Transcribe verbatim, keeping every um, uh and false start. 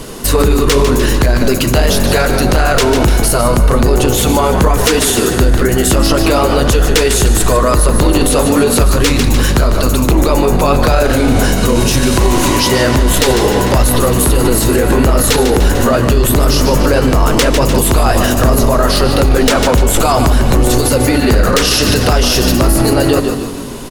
Свою роль, когда кидаешь ты карты Таро, саунд проглотит всю мою профессию. Ты принесешь океан этих песен. Скоро заблудится в улицах ритм. Как-то друг друга мы покорим. Громче любовь, нежнее музло. Построим стены свирепым на зло. В радиус нашего плена не подпускай. Разворошит меня по кускам. Грусть в изобилии, расщит и тащит. Нас не найдет.